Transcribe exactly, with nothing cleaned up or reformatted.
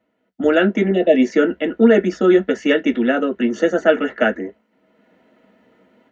Mulan tiene una aparición en un episodio especial titulado Princesas al rescate.